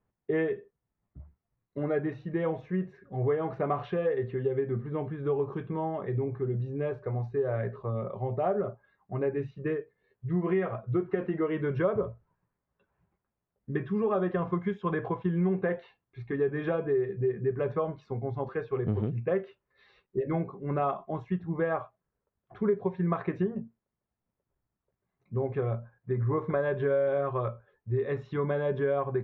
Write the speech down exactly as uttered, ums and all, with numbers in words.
Et on a décidé ensuite, en voyant que ça marchait et qu'il y avait de plus en plus de recrutement et donc que le business commençait à être rentable, on a décidé d'ouvrir d'autres catégories de jobs, mais toujours avec un focus sur des profils non tech, puisqu'il y a déjà des, des, des plateformes qui sont concentrées sur les mmh. profils tech. Et donc, on a ensuite ouvert tous les profils marketing, donc euh, des growth managers, des S E O managers, des